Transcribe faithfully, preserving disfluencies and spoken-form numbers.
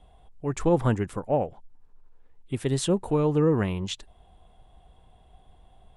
or twelve hundred for all. If it is so coiled or arranged,